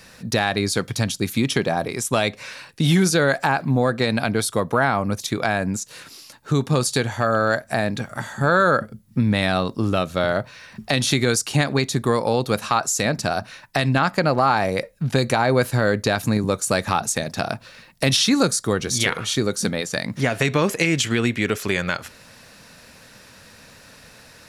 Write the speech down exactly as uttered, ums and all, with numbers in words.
daddies or potentially future daddies. Like the user at Morgan underscore Brown with two N's, who posted her and her male lover. And she goes, can't wait to grow old with Hot Santa. And not gonna lie, the guy with her definitely looks like Hot Santa. And she looks gorgeous too. Yeah. She looks amazing. Yeah, they both age really beautifully in that.